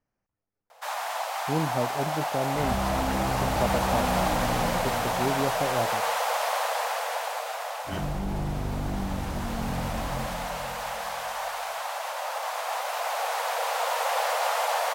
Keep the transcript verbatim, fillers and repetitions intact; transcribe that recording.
Nun halt endlich deinen Mund, Mister Klapperschwanz, rief Silvia verärgert.